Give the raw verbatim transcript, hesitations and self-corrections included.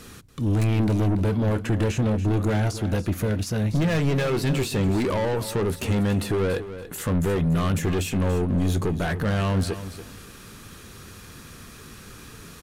leaned a little bit more traditional bluegrass. Would that be fair to say? Yeah, you know, it was interesting. We all sort of came into it from very non-traditional musical backgrounds.